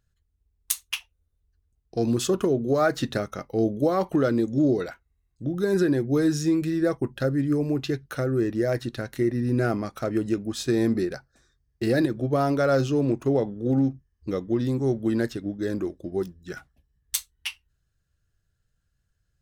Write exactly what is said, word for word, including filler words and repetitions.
Omusoto ogwa kitaka ogwakula ne guwola gugenze ne gwezingirira ku ttabi ly'omuti ekkalu erya kitaka eririna amakabyo gye gusembera era ne gubangalaza omutwe waggulu nga gulinga ogulina kye gugenda okubojja.